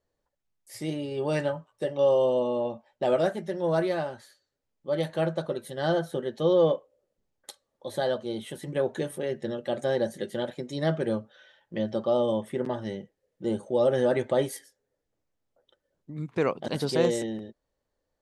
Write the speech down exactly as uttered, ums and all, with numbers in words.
Sí, bueno, tengo, la verdad que tengo varias, varias cartas coleccionadas, sobre todo, o sea, lo que yo siempre busqué fue tener cartas de la selección argentina, pero me han tocado firmas de, de jugadores de varios países. Mm, Pero Así entonces, que,